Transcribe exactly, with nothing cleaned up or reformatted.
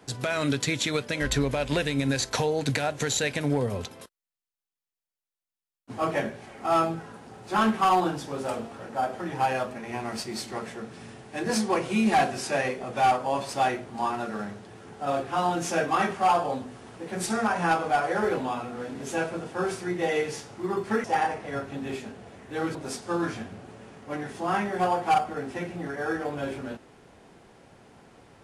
is bound to teach you a thing or two about living in this cold, God-forsaken world. Okay. Um, John Collins was a, a guy pretty high up in the N R C structure, and this is what he had to say about off-site monitoring. Uh, Collins said, "My problem, the concern I have about aerial monitoring is that for the first three days, we were pretty static air conditioned. There was dispersion. When you're flying your helicopter and taking your aerial measurement,